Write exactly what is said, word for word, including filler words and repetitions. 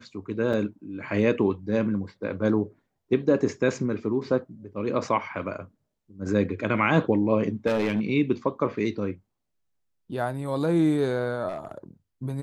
نفسه كده لحياته قدام لمستقبله، تبدأ تستثمر فلوسك بطريقة صح بقى بمزاجك. انا معاك والله. انت يعني ايه بتفكر في ايه طيب؟ يعني والله آه، بن-